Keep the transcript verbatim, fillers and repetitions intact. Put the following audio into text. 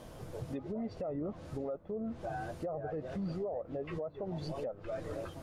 Des bruits mystérieux dont la tôle garderait toujours la vibration musicale.